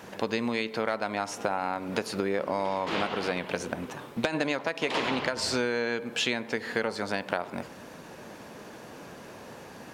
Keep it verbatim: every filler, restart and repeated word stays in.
Podejmuje i to Rada Miasta decyduje o wynagrodzeniu prezydenta. Będę miał takie, jakie wynika z przyjętych rozwiązań prawnych.